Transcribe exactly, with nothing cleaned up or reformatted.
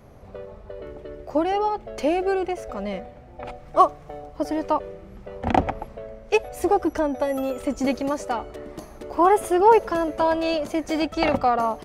これはテーブルですかね。あ、外れた。え、すごく簡単に設置できました。これすごい簡単に設置できるから